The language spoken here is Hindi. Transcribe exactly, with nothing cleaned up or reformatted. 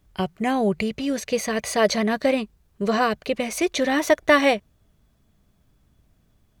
अपना ओ टी पी उसके साथ साझा न करें। वह आपके पैसे चुरा सकता है।